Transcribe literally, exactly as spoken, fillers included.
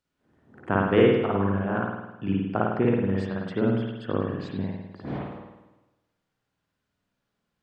També abonarà l'impacte de les sancions sobre els nens.